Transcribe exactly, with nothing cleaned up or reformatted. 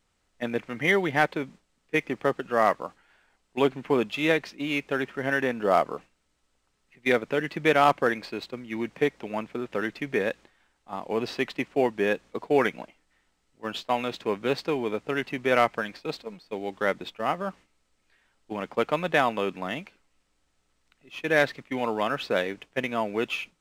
And then from here we have to pick the appropriate driver. We're looking for the G X E thirty-three hundred N driver. If you have a thirty-two bit operating system, you would pick the one for the thirty-two bit uh, or the sixty-four bit accordingly. We're installing this to a Vista with a thirty-two bit operating system, so we'll grab this driver. We want to click on the download link. It should ask if you want to run or save, depending on which